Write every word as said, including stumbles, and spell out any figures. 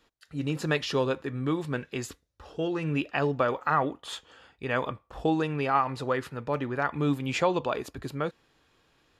you need to make sure that the movement is pulling the elbow out, you know, and pulling the arms away from the body without moving your shoulder blades, because most